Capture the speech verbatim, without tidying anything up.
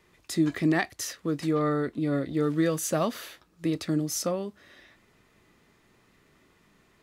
to connect with your, your, your real self, the eternal soul.